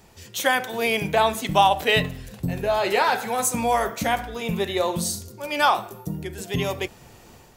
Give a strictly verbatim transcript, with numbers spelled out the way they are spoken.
trampoline bouncy ball pit. And uh, yeah, if you want some more trampoline videos, let me know. Give this video a big